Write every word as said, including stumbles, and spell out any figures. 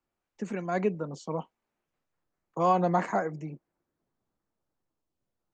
تفرق معاه جدا الصراحه. اه انا معاك حق في دي.